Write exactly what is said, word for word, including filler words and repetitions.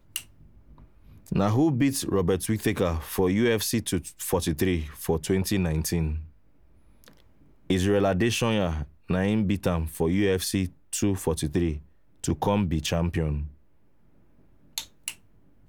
Na who beat Robert Whittaker for U F C two forty-three for twenty nineteen? Israel Adesanya na him beat am for U F C two forty-three to come be champion.